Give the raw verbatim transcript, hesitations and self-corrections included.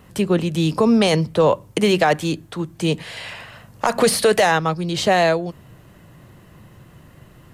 articoli di commento dedicati tutti a questo tema, quindi c'è un